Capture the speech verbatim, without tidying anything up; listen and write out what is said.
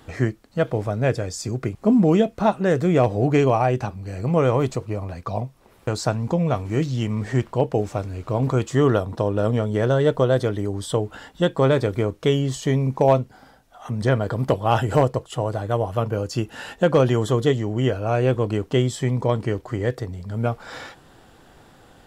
血一部分咧就係小便。咁每一 part 咧都有好幾個 item 嘅，咁我哋可以逐樣嚟講。就腎功能，如果驗血嗰部分嚟講，佢主要量度兩樣嘢啦，一個咧就尿素，一個咧就叫做肌酸酐。唔知係咪咁讀啊？如果我讀錯，大家話翻俾我知。一個尿素即係 urea 啦，一個叫肌酸酐叫 creatinine 咁樣。